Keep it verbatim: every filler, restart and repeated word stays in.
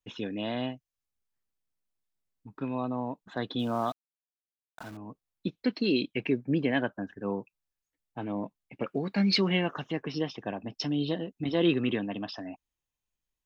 ですよね。僕もあの、最近は、あの、一時野球見てなかったんですけど、あの、やっぱり大谷翔平が活躍しだしてからめっちゃメジャー、メジャーリーグ見るようになりましたね。